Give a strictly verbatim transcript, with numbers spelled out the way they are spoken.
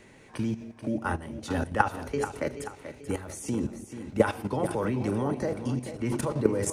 Clipu and Nigeria. They have tasted, they have seen, they have gone for it, they wanted it, they thought they were